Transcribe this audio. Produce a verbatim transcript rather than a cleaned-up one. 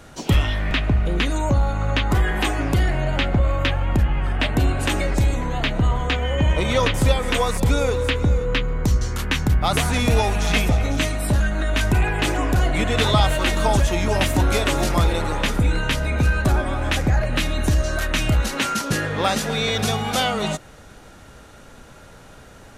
And you are unforgettable. I need to get you alone. Hey yo, Terry, what's good? I see you, O G. You did a lot for the culture. You unforgettable, my nigga. Like we in the marriage.